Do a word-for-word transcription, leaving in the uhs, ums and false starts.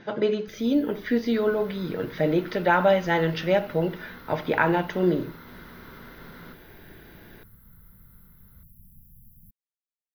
Medizin und Physiologie und verlegte dabei seinen Schwerpunkt auf die Anatomie.